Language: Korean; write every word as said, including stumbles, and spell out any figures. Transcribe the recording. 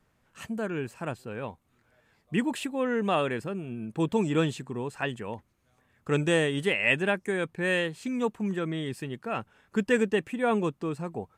한 달을 살았어요. 미국 시골 마을에선 보통 이런 식으로 살죠. 그런데 이제 애들 학교 옆에 식료품점이 있으니까 그때그때 필요한 것도 사고